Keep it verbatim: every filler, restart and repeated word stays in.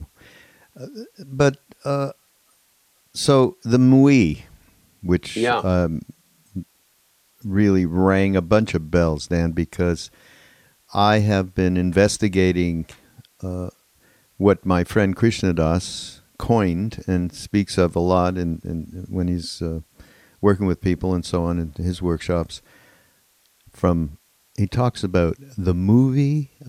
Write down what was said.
Uh, but uh, so the Mui, which yeah. um, really rang a bunch of bells, Dan, because I have been investigating uh, what my friend Krishnadas coined and speaks of a lot in, in, when he's uh, working with people and so on in his workshops. From he talks about the movie